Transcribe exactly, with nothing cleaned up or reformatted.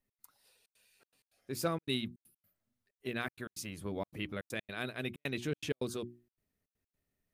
there's so many inaccuracies with what people are saying. And, and again, it just shows up